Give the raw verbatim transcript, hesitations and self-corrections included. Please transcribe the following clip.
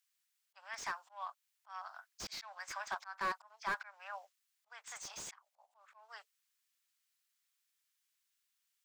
有没有想过，呃，其实我们从小到大都压根没有为自己想过，或者说为